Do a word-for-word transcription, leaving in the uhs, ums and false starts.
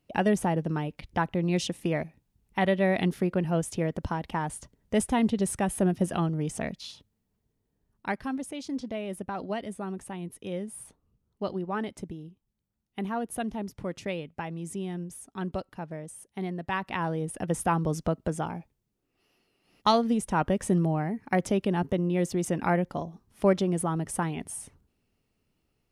The other side of the mic, Doctor Nir Shafir, editor and frequent host here at the podcast, this time to discuss some of his own research. Our conversation today is about what Islamic science is, what we want it to be, and how it's sometimes portrayed by museums, on book covers, and in the back alleys of Istanbul's book bazaar. All of these topics and more are taken up in Nir's recent article, Forging Islamic Science.